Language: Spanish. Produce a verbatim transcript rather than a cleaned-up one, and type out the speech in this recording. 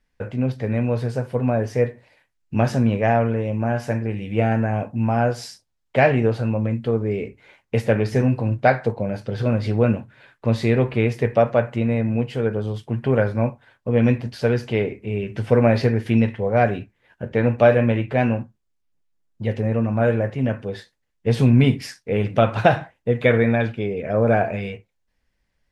latinos tenemos esa forma de ser más amigable, más sangre liviana, más cálidos al momento de establecer un contacto con las personas. Y bueno, considero que este papa tiene mucho de las dos culturas, ¿no? Obviamente tú sabes que eh, tu forma de ser define tu hogar y al tener un padre americano y a tener una madre latina, pues es un mix. El papa, el cardenal que ahora... eh,